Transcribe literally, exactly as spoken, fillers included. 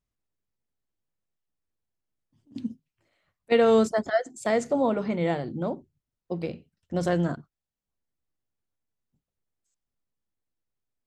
Pero, o sea, sabes, sabes como lo general, ¿no? ¿O qué? No sabes nada.